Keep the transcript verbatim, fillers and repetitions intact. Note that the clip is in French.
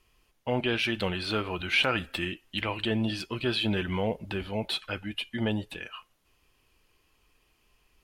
Engagé dans les œuvres de charité, il organise occasionnellement des ventes à but humanitaire.